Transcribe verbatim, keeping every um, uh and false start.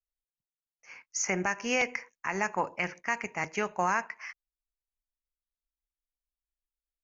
Zenbakiek halako erkaketa-jokoak